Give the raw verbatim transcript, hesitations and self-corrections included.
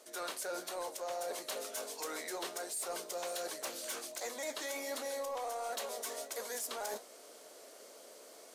Don't tell nobody, hurry up my somebody. Anything you may want, if it's mine.